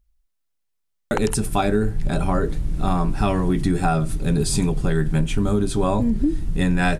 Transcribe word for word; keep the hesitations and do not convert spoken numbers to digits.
It's a fighter at heart. Um, however, we do have an, a single-player adventure mode as well. Mm-hmm. In that